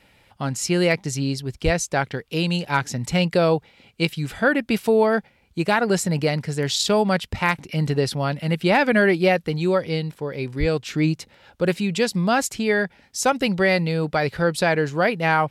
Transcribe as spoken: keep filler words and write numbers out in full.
on celiac disease with guest Doctor Amy Oxentenko. If you've heard it before, you got to listen again because there's so much packed into this one. And if you haven't heard it yet, then you are in for a real treat. But if you just must hear something brand new by the Curbsiders right now,